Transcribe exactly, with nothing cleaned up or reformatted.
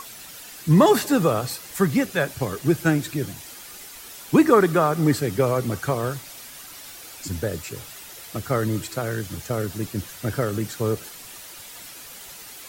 Most of us forget that part with Thanksgiving. We go to God and we say, God, my car is in bad shape. My car needs tires. My tire's leaking. My car leaks oil.